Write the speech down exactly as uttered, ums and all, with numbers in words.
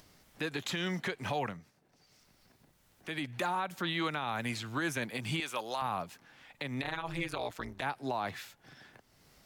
that the tomb couldn't hold him, that he died for you and I, and he's risen, and he is alive. And now he's offering that life